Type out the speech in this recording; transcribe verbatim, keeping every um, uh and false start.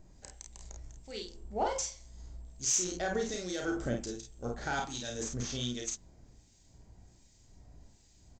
Wait, what? You see, everything we ever printed or copied on this machine gets